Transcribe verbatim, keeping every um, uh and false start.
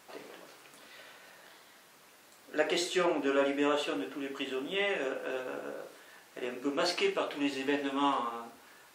La question de la libération de tous les prisonniers, euh, elle est un peu masquée par tous les événements